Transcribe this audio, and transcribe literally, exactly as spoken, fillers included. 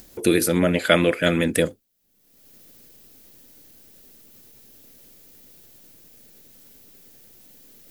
Estuviste manejando realmente.